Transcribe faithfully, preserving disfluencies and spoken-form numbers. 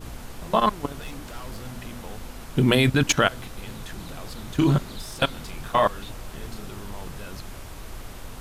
along with eight thousand people who made the trek in two thousand two hundred seventy cars into the remote desert.